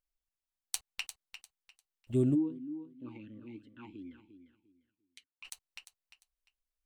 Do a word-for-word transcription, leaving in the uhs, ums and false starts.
Joluo ohero rech ahinya.